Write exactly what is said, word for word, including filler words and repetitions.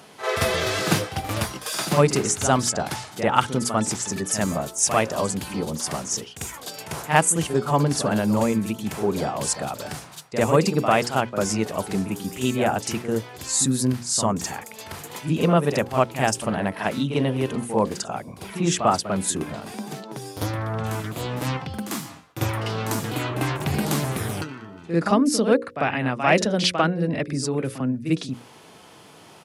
Heute ist Samstag, der achtundzwanzigste Dezember zweitausendvierundzwanzig. Herzlich willkommen zu einer neuen Wikipedia-Ausgabe. Der heutige Beitrag basiert auf dem Wikipedia-Artikel Susan Sontag. Wie immer wird der Podcast von einer K I generiert und vorgetragen. Viel Spaß beim Zuhören. Willkommen zurück bei einer weiteren spannenden Episode von Wiki.